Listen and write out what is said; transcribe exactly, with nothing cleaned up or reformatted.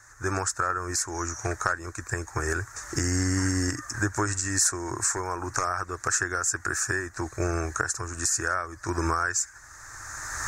demonstraram isso hoje com o carinho que tem com ele. E depois disso foi uma luta árdua para chegar a ser prefeito, com questão judicial e tudo mais.